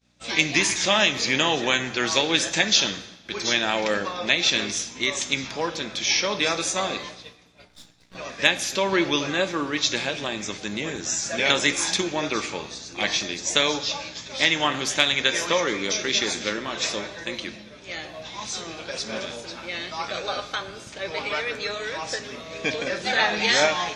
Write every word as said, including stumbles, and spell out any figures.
In these times, you know, when there's always tension between our nations, it's important to show the other side. That story will never reach the headlines of the news because it's too wonderful, actually. So anyone who's telling that story, we appreciate it very much. So thank you. Yeah. Yeah, we've got a lot of fans over here in Europe and England. So, yeah.